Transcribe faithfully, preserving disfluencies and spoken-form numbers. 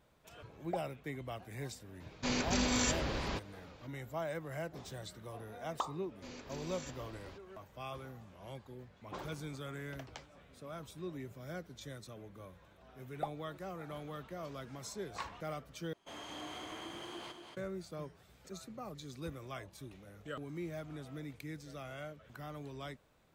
We got to think about the history. Almost never been there. I mean, if I ever had the chance to go there, absolutely. I would love to go there. My father, my uncle, my cousins are there. So absolutely, if I had the chance, I would go. If it don't work out, it don't work out. Like my sis, got out the trip. So it's about just living life too, man. Yeah. With me having as many kids as I have, I kind of would like